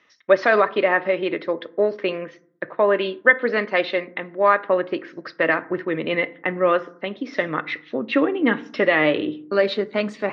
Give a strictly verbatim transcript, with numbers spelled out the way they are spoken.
We're so lucky to have her here to talk to all things equality, representation, and why politics looks better with women in it. And Ros, thank you so much for joining us today. Alicia, thanks for